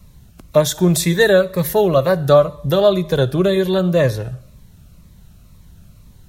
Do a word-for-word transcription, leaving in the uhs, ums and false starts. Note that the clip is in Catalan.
Es considera que fou l'edat d'or de la literatura irlandesa.